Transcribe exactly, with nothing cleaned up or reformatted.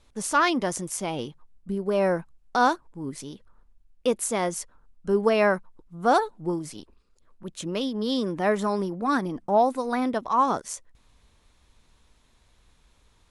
The sign doesn't say, beware a woozy. It says, beware the woozy, which may mean there's only one in all the land of Oz.